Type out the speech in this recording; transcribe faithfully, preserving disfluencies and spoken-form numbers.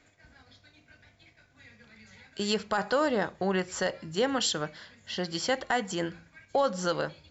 евпатория улица демышева шестьдесят один отзывы